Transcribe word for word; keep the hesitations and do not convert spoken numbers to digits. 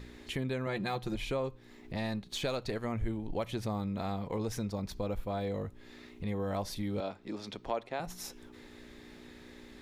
tuned in right now to the show, and shout out to everyone who watches on uh, or listens on Spotify or anywhere else you uh, you listen to podcasts.